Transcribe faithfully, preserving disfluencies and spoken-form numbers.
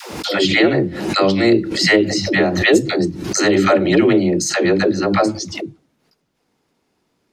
что члены должны взять на себя ответственность за реформирование Совета Безопасности.